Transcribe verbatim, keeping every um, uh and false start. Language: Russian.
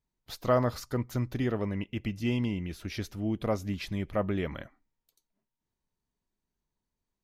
В странах с концентрированными эпидемиями существуют различные проблемы.